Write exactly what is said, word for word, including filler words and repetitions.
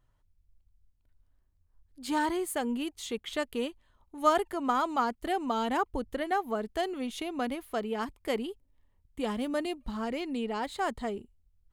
જ્યારે સંગીત શિક્ષકે વર્ગમાં માત્ર મારા પુત્રના વર્તન વિશે મને ફરિયાદ કરી ત્યારે મને ભારે નિરાશા થઈ.